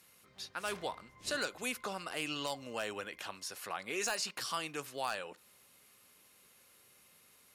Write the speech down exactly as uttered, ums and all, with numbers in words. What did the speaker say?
And I won. So look, we've gone a long way when it comes to flying. It is actually kind of wild.